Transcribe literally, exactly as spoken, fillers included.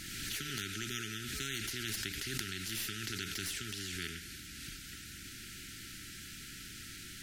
qui n'a globalement pas été respectée dans les différentes adaptations visuelles.